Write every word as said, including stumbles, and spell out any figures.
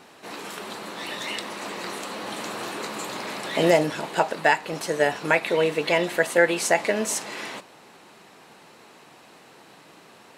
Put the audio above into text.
And then I'll pop it back into the microwave again for thirty seconds.